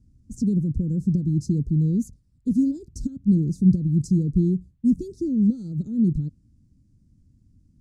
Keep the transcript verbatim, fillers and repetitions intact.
Investigative reporter for W T O P News. If you like top news from W T O P, we think you'll love our new podcast.